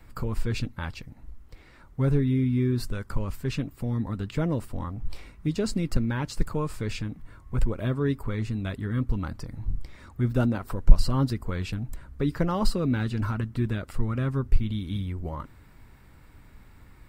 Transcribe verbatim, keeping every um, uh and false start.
coefficient matching. Whether you use the coefficient form or the general form, you just need to match the coefficient with whatever equation that you're implementing. We've done that for Poisson's equation, but you can also imagine how to do that for whatever P D E you want.